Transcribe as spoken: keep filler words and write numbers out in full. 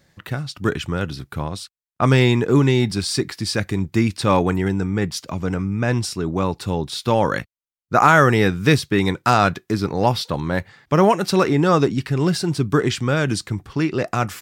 podcast, British Murders, of course. I mean, who needs a sixty-second detour when you're in the midst of an immensely well-told story? The irony of this being an ad isn't lost on me, but I wanted to let you know that you can listen to British Murders completely ad-free